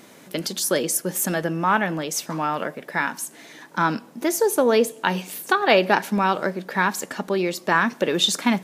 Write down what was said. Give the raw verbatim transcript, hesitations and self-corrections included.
vintage lace with some of the modern lace from Wild Orchid Crafts. Um, this was a lace I thought I had got from Wild Orchid Crafts a couple years back, but it was just kind of